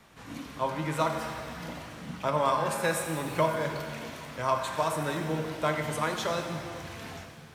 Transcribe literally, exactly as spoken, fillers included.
Aber wie gesagt, einfach mal austesten und ich hoffe, ihr habt Spaß an der Übung. Danke fürs Einschalten.